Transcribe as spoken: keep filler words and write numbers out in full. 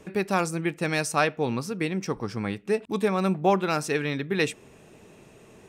R P tarzında bir temaya sahip olması benim çok hoşuma gitti. Bu temanın Borderlands evreniyle birleşmesi